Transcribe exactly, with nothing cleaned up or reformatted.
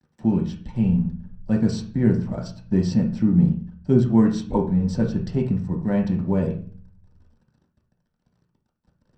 Foolish pain, like a spear thrust, they sent through me, those words spoken in such a taken-for-granted way.